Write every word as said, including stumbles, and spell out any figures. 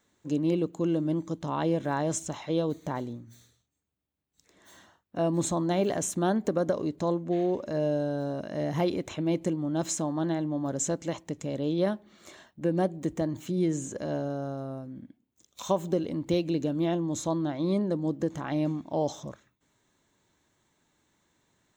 جنيه لكل من قطاعي الرعاية الصحية والتعليم. مصنعي الأسمنت بدأوا يطالبوا هيئة حماية المنافسة ومنع الممارسات الاحتكارية بمد تنفيذ خفض الإنتاج لجميع المصنعين لمدة عام آخر.